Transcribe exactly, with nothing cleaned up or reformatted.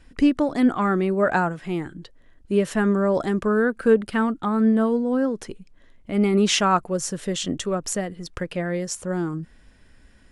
People in army were out of hand. The ephemeral emperor could count on no loyalty, and any shock was sufficient to upset his precarious throne.